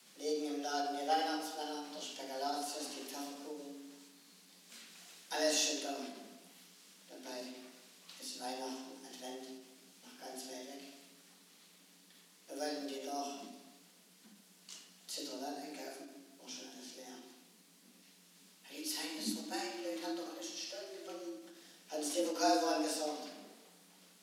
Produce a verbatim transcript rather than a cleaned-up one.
legen im Laden die Weihnachtsmänner, der Spekulatius, die Pfannkuchen. Alles steht da dabei. Ist Weihnachten, Advent, noch ganz weit weg. Wir wollten die doch Zitterland einkaufen, war schon alles leer. Die Zeit ist vorbei, die Leute haben doch alles Stollen genommen, hat es die Vokalwahl gesagt.